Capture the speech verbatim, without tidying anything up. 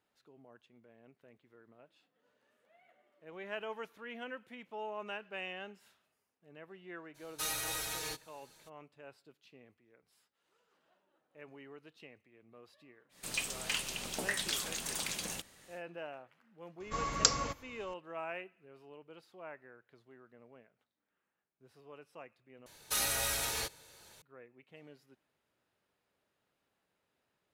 School Marching Band. Thank you very much. And we had over three hundred people on that band. And every year we go to this little thing called Contest of Champions. And we were the champion most years. Right? Thank you, thank you. And uh, when we would take the field, right, there was a little bit of swagger because we were going to win. This is what it's like to be in a... Great. We came as the...